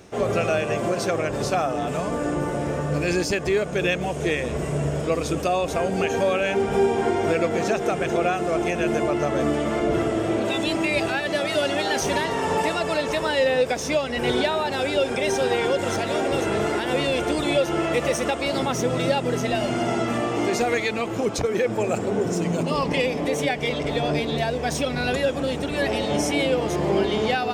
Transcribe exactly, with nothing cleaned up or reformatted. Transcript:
Contra la delincuencia organizada, ¿no? En ese sentido esperemos que los resultados aún mejoren de lo que ya está mejorando aquí en el departamento. Justamente ha habido a nivel nacional tema con el tema de la educación. En el I A B A han habido ingresos de otros alumnos, han habido disturbios, este, se está pidiendo más seguridad por ese lado. Usted sabe que no escucho bien por la música. No, que decía que en la educación han habido algunos disturbios en liceos o en el I A B A.